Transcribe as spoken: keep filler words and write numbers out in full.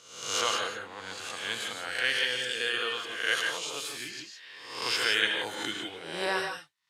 zag ik helemaal net van hen van haar. Kreeg je het idee dat het recht was, dat verlies? Of spelen over u? Ja.